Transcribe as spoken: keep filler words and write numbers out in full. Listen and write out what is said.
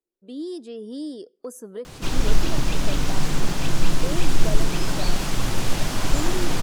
बीज ही उस वृक्ष की